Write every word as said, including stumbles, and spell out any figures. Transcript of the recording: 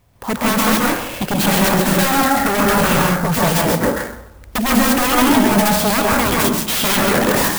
podcast. You can check out the Twitter or Facebook. If you have any information, please share it with us.